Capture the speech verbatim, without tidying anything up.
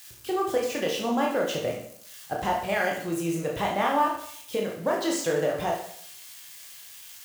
can replace traditional microchipping. A pet parent who is using the PetNow app can register their pet